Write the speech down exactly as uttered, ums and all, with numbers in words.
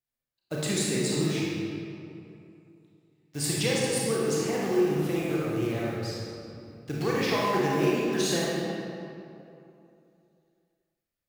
a two-state solution. The suggested split was heavily in favor of the Arabs. The British offered an eighty percent